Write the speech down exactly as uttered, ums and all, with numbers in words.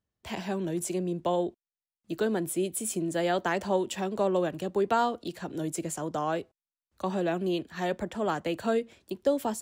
踢向女子嘅面部。而居民指之前就有歹徒搶過路人嘅背包以及女子嘅手袋。過去兩年喺 Portola 地區亦都發生